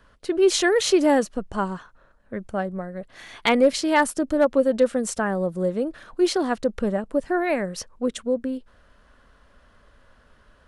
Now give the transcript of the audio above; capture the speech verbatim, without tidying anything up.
"To be sure she does, Papa," replied Margaret. "And if she has to put up with a different style of living, we shall have to put up with her airs, which will be